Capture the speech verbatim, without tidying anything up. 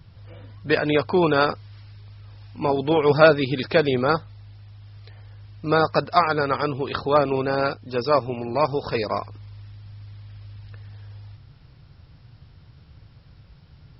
بأن يكون موضوع هذه الكلمة ما قد أعلن عنه إخواننا جزاهم الله خيرا.